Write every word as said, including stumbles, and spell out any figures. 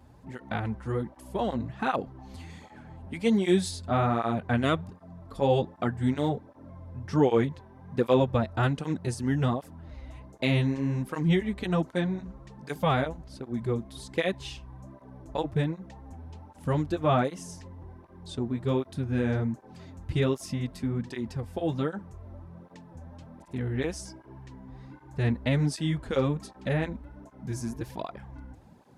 your Android phone. How? You can use uh, an app called Arduino Droid, developed by Anton Smirnov, and from here you can open the file. So we go to Sketch, open, from device, so we go to the P L C two data folder, here it is, then M C U code, and this is the file.